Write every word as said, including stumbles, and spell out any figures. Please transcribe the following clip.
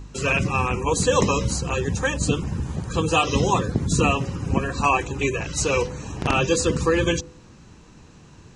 That on most sailboats, uh, your transom comes out of the water. So I'm wondering how I can do that. So uh, just a creative